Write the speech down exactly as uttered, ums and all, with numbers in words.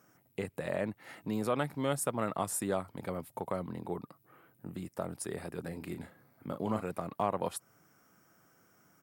eteen. Niin se on ehkä myös semmoinen asia, mikä me koko ajan niin kuin viittaa nyt siihen, että jotenkin me unohdetaan arvostaa